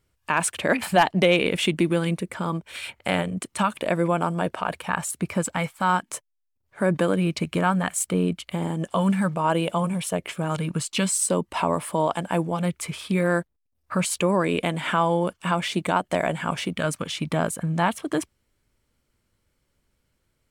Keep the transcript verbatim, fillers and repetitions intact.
asked her that day if she'd be willing to come and talk to everyone on my podcast, because I thought her ability to get on that stage and own her body, own her sexuality was just so powerful. And I wanted to hear her story and how how she got there and how she does what she does. And that's what this